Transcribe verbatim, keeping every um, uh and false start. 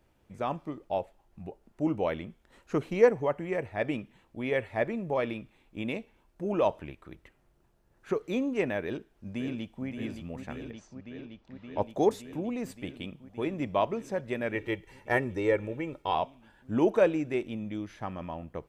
example of bo pool boiling. So, here what we are having? We are having boiling in a pool of liquid. So, in general the liquid is motionless. Of course, truly speaking, when the bubbles are generated and they are moving up, locally they induce some amount of